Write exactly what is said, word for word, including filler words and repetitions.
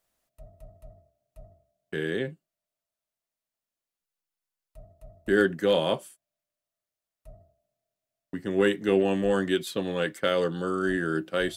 Okay. Jared Goff. We can wait and go one more and get someone like Kyler Murray or Tyson